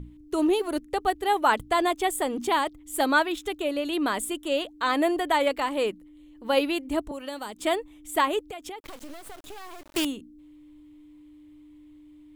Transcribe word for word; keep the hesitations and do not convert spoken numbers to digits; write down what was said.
तुम्ही वृत्तपत्र वाटतानाच्या संचात समाविष्ट केलेली मासिके आनंददायक आहेत. वैविध्यपूर्ण वाचन साहित्याच्या खजिन्यासारखी आहेत ती.